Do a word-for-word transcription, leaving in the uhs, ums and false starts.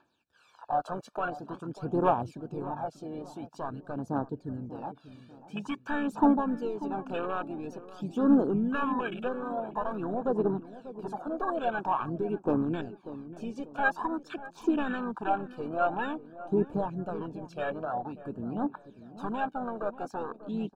어, 정치권에서도 좀 제대로 아시고 대응하실 수 있지 않을까 하는 생각도 드는데요. 디지털 성범죄에 지금 대응하기 위해서 기존 음란물 이런 거랑 용어가 지금 계속 혼동이 되면 더 안 되기 때문에 디지털 성착취라는 그런 개념을 도입해야 한다는 지금 제안이 나오고 있거든요. 전혜연 평론가께서 이